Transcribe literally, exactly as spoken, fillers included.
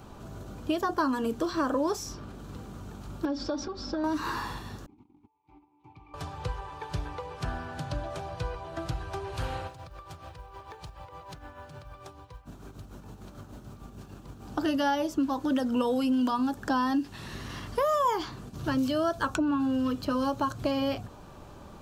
Jadi tantangan itu harus nggak susah-susah. Oke okay guys, muka aku udah glowing banget kan. Eh, lanjut aku mau coba pakai